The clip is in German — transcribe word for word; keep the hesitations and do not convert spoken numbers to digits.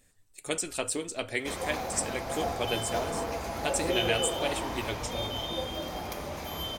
Die Konzentrationsabhängigkeit des Elektronenpotentials hat sich in den Lernstbereichen niedergeschlagen.